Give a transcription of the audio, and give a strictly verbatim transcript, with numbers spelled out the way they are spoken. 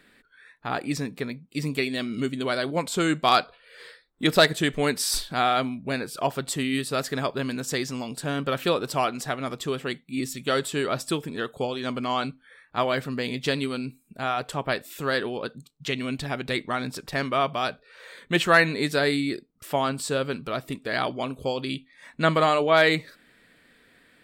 uh, isn't gonna isn't getting them moving the way they want to, but you'll take a two points um, when it's offered to you, so that's going to help them in the season long term. But I feel like the Titans have another two or three years to go to. I still think they're a quality number nine away from being a genuine uh, top eight threat or a genuine to have a deep run in September. But Mitch Rain is a fine servant, but I think they are one quality number nine away.